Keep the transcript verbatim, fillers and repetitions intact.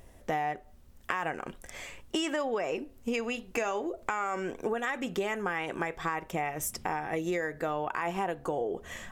that, I don't know. Either way, here we go. Um, when I began my, my podcast uh, a year ago, I had a goal.